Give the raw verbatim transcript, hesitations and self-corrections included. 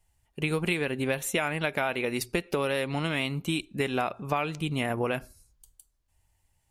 Ricoprì per diversi anni la carica di ispettore ai monumenti della Val di Nievole.